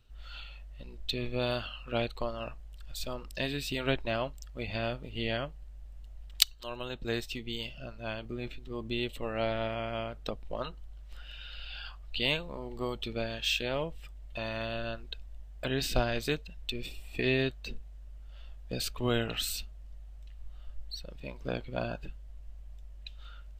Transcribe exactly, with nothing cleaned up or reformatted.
into the right corner. So as you see right now, we have here normally placed U V, and I believe it will be for uh, top one. Okay, we'll go to the shelf and resize it to fit the squares, something like that.